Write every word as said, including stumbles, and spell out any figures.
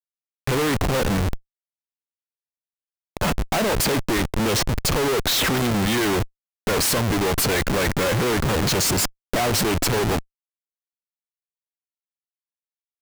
Hillary Clinton, I don't take the, this total extreme view that some people take, like that Hillary Clinton's just this absolutely total